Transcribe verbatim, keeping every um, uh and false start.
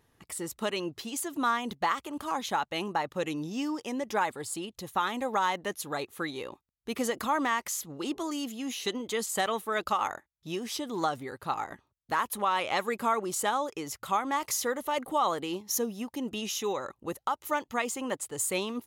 is putting peace of mind back in car shopping by putting you in the driver's seat to find a ride that's right for you. Because at CarMax, we believe you shouldn't just settle for a car. You should love your car. That's why every car we sell is CarMax certified quality, so you can be sure with upfront pricing that's the same